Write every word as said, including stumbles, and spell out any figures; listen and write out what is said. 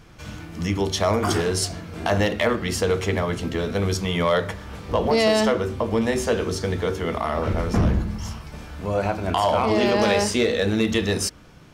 legal challenges, and then everybody said, okay, now we can do it. Then it was New York. But once yeah. I started with, when they said it was going to go through in Ireland, I was like, well, it happened in Scotland. I'll believe yeah. it when I see it. And then they did it in